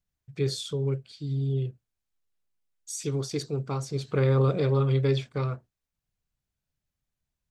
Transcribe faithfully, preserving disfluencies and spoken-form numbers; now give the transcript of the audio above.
pessoa que, se vocês contassem isso para ela, ela, ao invés de ficar